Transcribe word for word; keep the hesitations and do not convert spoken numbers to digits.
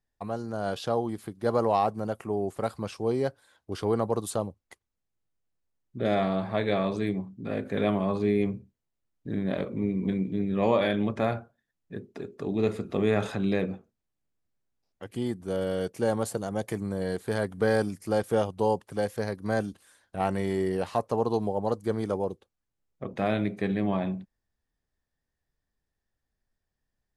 عملنا شوي في الجبل وقعدنا ناكله فراخ مشوية، وشوينا برضو سمك. ده حاجة عظيمة، ده كلام عظيم. من من من روائع المتعة الت- الت- وجودك في الطبيعة خلابة. أكيد. آه، تلاقي مثلا أماكن آه، فيها جبال، تلاقي فيها هضاب، تلاقي فيها جمال. يعني حتى برضو مغامرات جميلة برضو. طب تعالى نتكلموا عن